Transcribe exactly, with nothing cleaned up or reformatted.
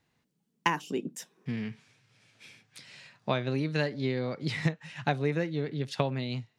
athlete. Hmm. Well, I believe that you, I believe that you, you've told me